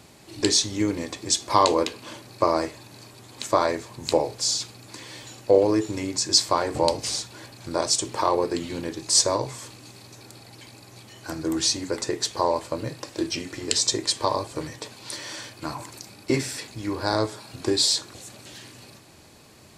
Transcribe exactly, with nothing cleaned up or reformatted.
This unit is powered by five volts. All it needs is five volts, and that's to power the unit itself, and the receiver takes power from it, the G P S takes power from it. Now, if you have this